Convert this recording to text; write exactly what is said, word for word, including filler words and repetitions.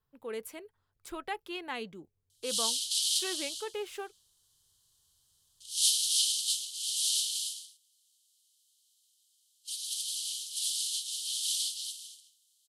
করেছেন ছোটা কে নাইডু এবং শ্রী ভেঙ্কটেশ্বর